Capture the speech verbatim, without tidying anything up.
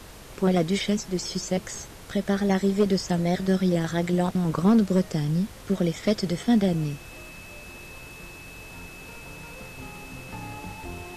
Pour la duchesse de Sussex, prépare l'arrivée de sa mère Doria Raglan en Grande-Bretagne, pour les fêtes de fin d'année.